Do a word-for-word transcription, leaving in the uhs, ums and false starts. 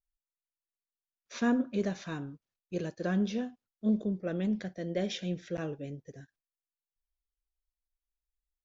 Fam era fam, i la taronja, un complement que tendeix a inflar el ventre.